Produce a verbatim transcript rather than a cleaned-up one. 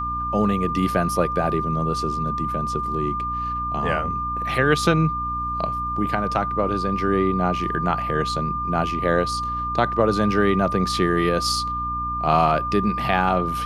owning a defense like that, even though this isn't a defensive league. Um, yeah. Harrison, uh, we kind of talked about his injury. Najee, or not Harrison, Najee Harris talked about his injury. Nothing serious. Uh, didn't have